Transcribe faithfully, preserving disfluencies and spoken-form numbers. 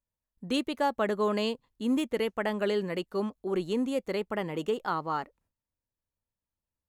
தீபிகா படுகோனே இந்தி திரைப்படங்களில் நடிக்கும் ஒரு இந்திய திரைப்பட நடிகை ஆவார்.